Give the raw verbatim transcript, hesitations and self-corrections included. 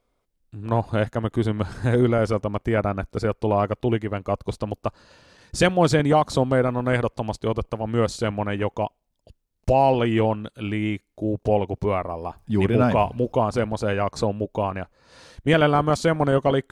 No, ehkä me kysymme yleisöltä, mä tiedän, että sieltä tulee aika tulikiven katkosta, mutta semmoiseen jaksoon meidän on ehdottomasti otettava myös semmoinen, joka paljon liikkuu polkupyörällä. Juuri niin mukaan, mukaan semmoiseen jaksoon mukaan. Ja mielellään myös semmoinen, joka